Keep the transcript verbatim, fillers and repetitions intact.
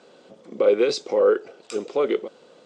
by this part and plug it.